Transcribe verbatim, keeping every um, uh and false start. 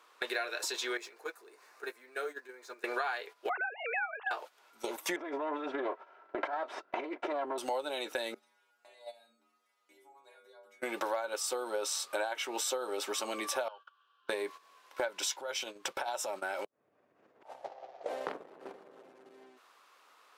to get out of that situation quickly. But if you know you're doing something right, why out? The few things learned from this video: the cops hate cameras more than anything, and even when they have the opportunity to provide a service, an actual service where someone needs help, they have discretion to pass on that.